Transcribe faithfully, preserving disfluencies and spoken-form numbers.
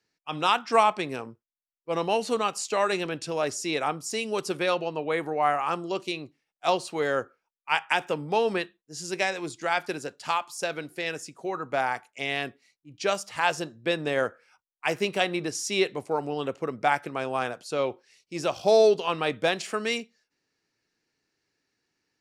I'm not dropping him, but I'm also not starting him until I see it. I'm seeing what's available on the waiver wire. I'm looking elsewhere. I, at the moment, this is a guy that was drafted as a top seven fantasy quarterback, and he just hasn't been there. I think I need to see it before I'm willing to put him back in my lineup. So he's a hold on my bench for me.